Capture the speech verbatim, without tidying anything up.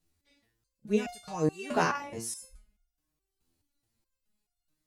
We have to call you guys.